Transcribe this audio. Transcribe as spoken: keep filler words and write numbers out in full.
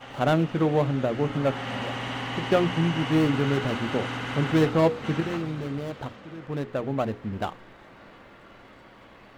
자랑스러워한다고 생각합니다. 특정 중기부의 이름을 가지고 전투에서 그들의 용맹에 박수를 보냈다고 말했습니다.